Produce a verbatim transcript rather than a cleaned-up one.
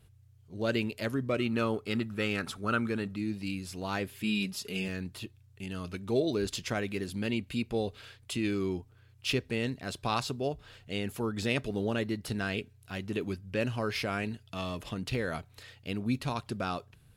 letting everybody know in advance when I'm going to do these live feeds. And, you know, the goal is to try to get as many people to chip in as possible. And for example, the one I did tonight, I did it with Ben Harshine of Huntera, and we talked about